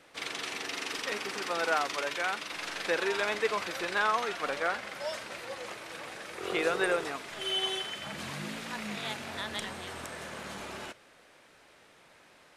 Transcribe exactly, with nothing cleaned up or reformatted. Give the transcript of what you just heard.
Este es el panorama, por acá terriblemente congestionado y por acá Girón de la Unión.